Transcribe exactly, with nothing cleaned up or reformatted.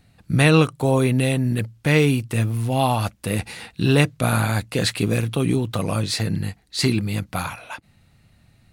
Melkoinen peitevaate lepää keskivertojuutalaisen silmien päällä.